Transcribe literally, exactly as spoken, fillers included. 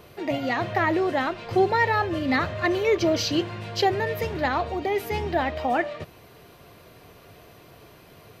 Dahiya, Kaluram, खोमाराम Meena, Anil Joshi, Chandan Singh Rao, Uday Singh Rathore,